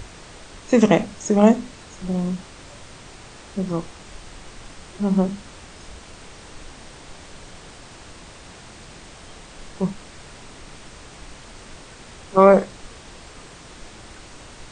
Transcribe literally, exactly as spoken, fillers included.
C'est vrai, c'est vrai. C'est vrai. C'est bon. Mhm. Ouais.